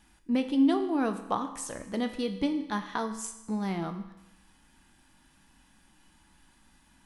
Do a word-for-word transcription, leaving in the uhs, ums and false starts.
making no more of Boxer than if he had been a house lamb.